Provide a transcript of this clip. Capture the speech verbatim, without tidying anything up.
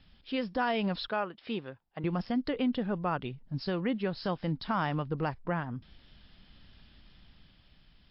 She is dying of scarlet fever, and you must enter into her body, and so rid yourself in time of the Black Bram."